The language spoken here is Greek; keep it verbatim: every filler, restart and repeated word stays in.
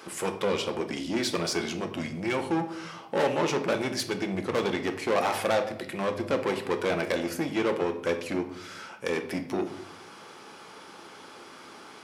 φωτός από τη Γη, στον αστερισμό του Ινίοχου. Όμως ο πλανήτης με την μικρότερη και πιο αφράτη πυκνότητα που έχει ποτέ ανακαλυφθεί γύρω από τέτοιου ε, τύπου